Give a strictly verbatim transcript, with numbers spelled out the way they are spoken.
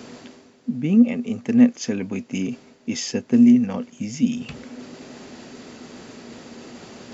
Being an Internet celebrity is certainly not easy.